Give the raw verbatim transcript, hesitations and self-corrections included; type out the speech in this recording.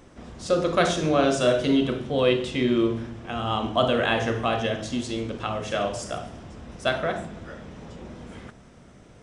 So the question was, uh, can you deploy to um, other Azure projects using the PowerShell stuff? Is that correct?